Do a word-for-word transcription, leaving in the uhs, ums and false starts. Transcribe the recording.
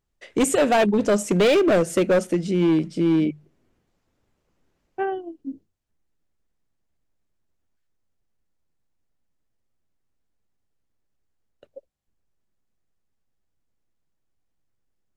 E você vai muito ao cinema? Você gosta de, de... Ah,